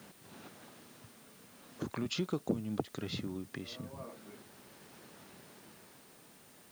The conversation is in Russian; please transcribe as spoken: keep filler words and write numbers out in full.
включи какую нибудь красивую песню